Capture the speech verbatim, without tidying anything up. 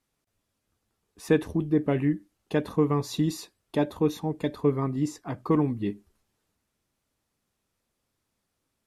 sept route des Palus, quatre-vingt-six, quatre cent quatre-vingt-dix à Colombiers